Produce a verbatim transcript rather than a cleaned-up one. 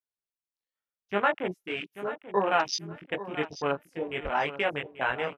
Jamaica State ora ha significative popolazioni ebraiche, americane,